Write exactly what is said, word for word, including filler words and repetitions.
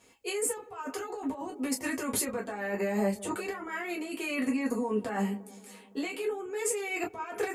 इन सब पात्रों को बहुत विस्तृत रूप से बताया गया है, चूंकि रामायण इन्हीं के इर्द गिर्द घूमता है। लेकिन उनमें से एक पात्र